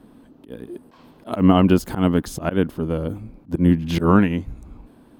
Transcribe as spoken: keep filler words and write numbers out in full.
I'm I'm just kind of excited for the the new journey